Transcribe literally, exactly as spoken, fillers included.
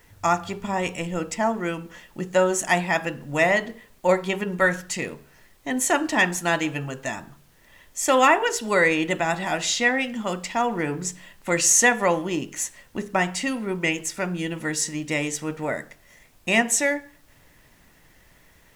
occupy a hotel room with those I haven't wed or given birth to, and sometimes not even with them. So I was worried about how sharing hotel rooms for several weeks with my two roommates from university days would work. Answer: